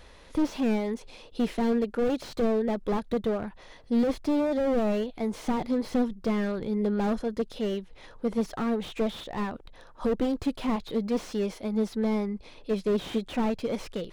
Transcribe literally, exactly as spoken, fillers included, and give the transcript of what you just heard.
With his hands he found the great stone that blocked the door, lifted it away, and sat himself down in the mouth of the cave with his arms stretched out, hoping to catch Odysseus and his men if they should try to escape.